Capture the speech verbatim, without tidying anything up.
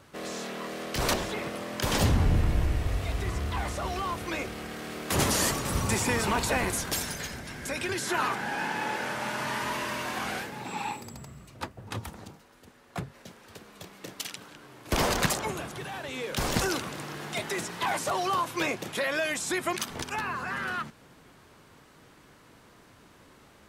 Get this asshole off me! This is my chance. Taking a shot. Let's get out of here. Get this asshole off me! Can't learn shit from...